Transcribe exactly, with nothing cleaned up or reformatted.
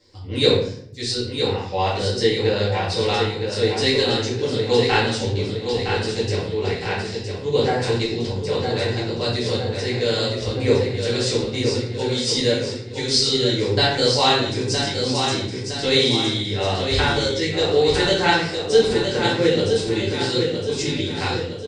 朋友，就是朋友华的这个感受啦。所以这个呢就不能够单从你不能够单这个角度来看。如果单从你不同角度来看的话，就说这个朋友这个兄弟是够义气的，就是有难的话你就自己的话你就所以呃他的这个我觉得他政府他会冷处理，就是不去理他。